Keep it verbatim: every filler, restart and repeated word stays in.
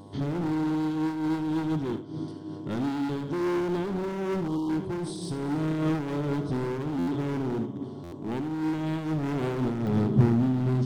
الذي له ملك السماوات والأرض والله على كل